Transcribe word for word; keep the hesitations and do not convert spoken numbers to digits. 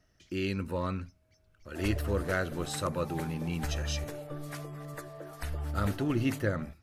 Én van, a létforgásból szabadulni nincs esély. Ám túl hitem,